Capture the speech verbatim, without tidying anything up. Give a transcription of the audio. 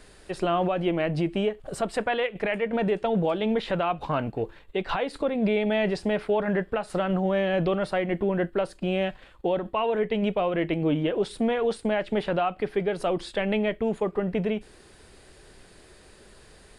इस्लामाबाद ये मैच जीती है। सबसे पहले क्रेडिट मैं देता हूँ बॉलिंग में शादाब खान को। एक हाई स्कोरिंग गेम है जिसमें चार सौ प्लस रन हुए हैं, दोनों साइड ने दो सौ प्लस किए हैं और पावर हिटिंग ही पावर हिटिंग हुई है। उसमें उस मैच में शादाब के फिगर्स आउटस्टैंडिंग है, टू फॉर ट्वेंटी थ्री